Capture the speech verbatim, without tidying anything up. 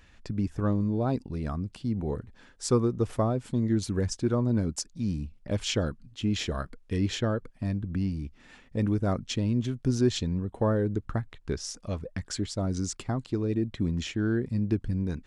to be thrown lightly on the keyboard so that the five fingers rested on the notes E, F sharp, G sharp, A sharp, and B, and without change of position required the practice of exercises calculated to ensure independence.